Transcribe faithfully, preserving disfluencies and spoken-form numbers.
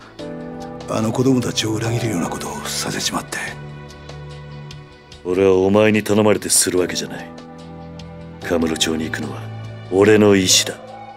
あの子供たちを裏切るようなことをさせちまって。俺はお前に頼まれてするわけじゃない。カムロ町に行くのは俺の意志だ。